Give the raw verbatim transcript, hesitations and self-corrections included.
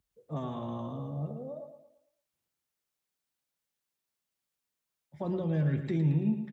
uh, fundamental thing